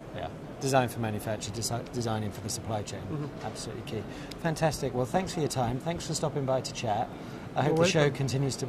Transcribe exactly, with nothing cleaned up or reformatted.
Yeah. Design for manufacture, desi designing for the supply chain. Mm-hmm. Absolutely key. Fantastic. Well, thanks for your time. Thanks for stopping by to chat. I hope You're the welcome. show continues to